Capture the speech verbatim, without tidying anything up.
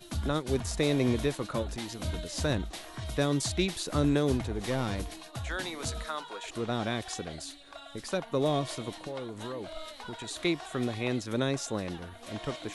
Notwithstanding the difficulties of the descent, down steeps unknown to the guide, the journey was accomplished without accidents, except the loss of a coil of rope, which escaped from the hands of an Icelander and took the